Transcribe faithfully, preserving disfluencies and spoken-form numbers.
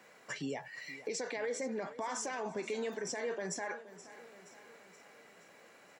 Eso que a veces nos pasa a un pequeño empresario pensar,